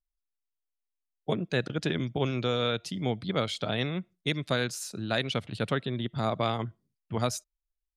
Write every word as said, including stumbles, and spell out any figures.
Und der dritte im Bunde, Timo Bieberstein, ebenfalls leidenschaftlicher Tolkien-Liebhaber. Du hast